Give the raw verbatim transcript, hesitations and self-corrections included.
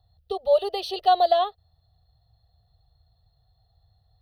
तू बोलू देशील का मला?